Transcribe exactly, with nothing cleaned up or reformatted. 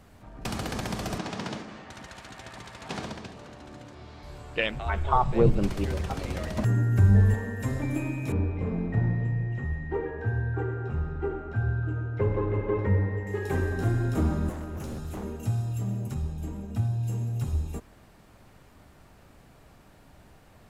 Game. My top wisdom people coming here.